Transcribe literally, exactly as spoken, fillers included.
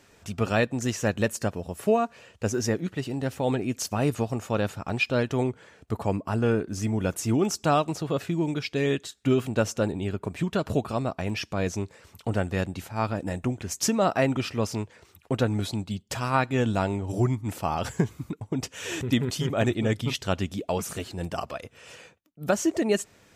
Die bereiten sich seit letzter Woche vor. Das ist ja üblich in der Formel E. Zwei Wochen vor der Veranstaltung bekommen alle Simulationsdaten zur Verfügung gestellt, dürfen das dann in ihre Computerprogramme einspeisen und dann werden die Fahrer in ein dunkles Zimmer eingeschlossen und dann müssen die tagelang Runden fahren und dem Team eine Energiestrategie ausrechnen dabei. Was sind denn jetzt